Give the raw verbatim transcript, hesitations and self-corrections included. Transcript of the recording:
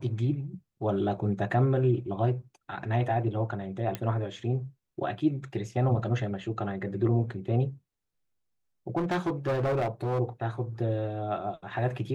الجيل، ولا كنت اكمل لغايه نهايه عادي اللي هو كان هينتهي ألفين وواحد وعشرين، واكيد كريستيانو ما كانوش هيمشوه، كانوا هيجددوا له ممكن تاني، وكنت هاخد دوري ابطال، وكنت هاخد آه، حاجات كتير